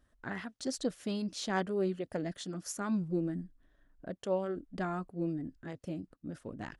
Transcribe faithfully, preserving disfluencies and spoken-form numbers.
I have just a faint, shadowy recollection of some woman, a tall, dark woman, I think, before that.